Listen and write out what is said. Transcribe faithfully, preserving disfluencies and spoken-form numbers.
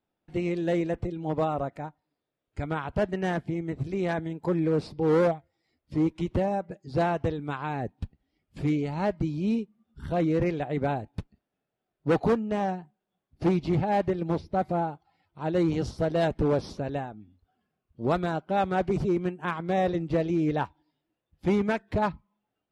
هذه الليلة المباركة كما اعتدنا في مثلها من كل أسبوع في كتاب زاد المعاد في هدي خير العباد، وكنا في جهاد المصطفى عليه الصلاة والسلام وما قام به من أعمال جليلة في مكة